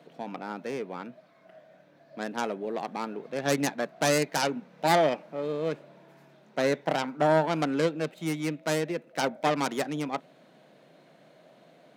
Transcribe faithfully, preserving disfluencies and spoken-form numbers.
thom mà đa thế bán mình tha là vô lọt ban lụa thế hay nhặt để tê cào pol ơi tê pram đo cái mình lướt nó chia diêm tê thì cào pol mà dạng như mà